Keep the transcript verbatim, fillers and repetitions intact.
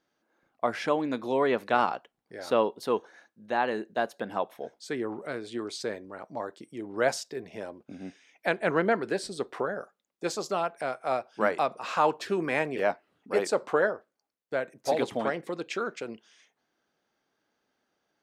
are showing the glory of God. Yeah. So so that is that's been helpful. So you, as you were saying, Mark, you rest in Him, mm-hmm. and and remember, this is a prayer. This is not a, a, right. a how-to manual. Yeah, right. It's a prayer that Paul is praying for the church, and